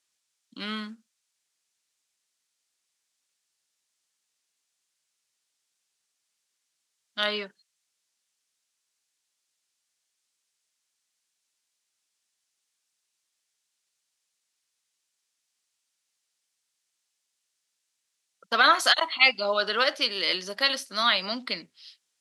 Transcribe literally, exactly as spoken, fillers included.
إمم. أيوه. طَب أنا هاسألك حاجة، هو دلوقتي ال الذكاء الاصطناعي ممكن